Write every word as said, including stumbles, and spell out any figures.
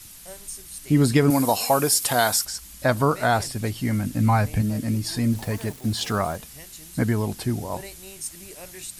He was given one of the hardest tasks ever asked of a human, in my opinion, and he seemed to take it in stride. Maybe a little too well.